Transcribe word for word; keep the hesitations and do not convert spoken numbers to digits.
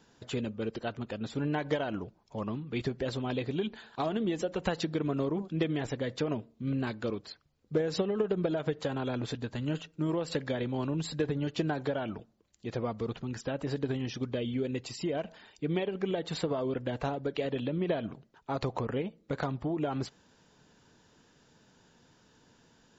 የነበረ ጥቃት መቀነሱን እናገራሉ። ሆኖም በኢትዮጵያ ሶማሌ ክልል አሁንም የጸጥታ ችግር መኖሩ እንደሚያሰጋቸው ነው የሚናገሩት። በሶሎሎ ደንበላ ፈቻና ላሉ ስደተኞች ኑሮ አስቸጋሪ መሆኑን ስደተኞች ይናገራሉ። የተባበሩት መንግስታት የስደተኞች ጉዳይ ዩ ኤን ኤች ሲ አር የሚያደርግላቸው ሰብአዊ እርዳታ በቂ አይደለም ይላሉ። አቶ ኮሬ በካምፑ ለአምስት